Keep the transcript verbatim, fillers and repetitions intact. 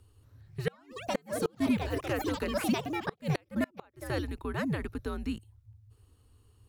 సోదరి భార్గవతో కలిసి ఒక నటనా పాఠశాలను కూడా నడుపుతోంది.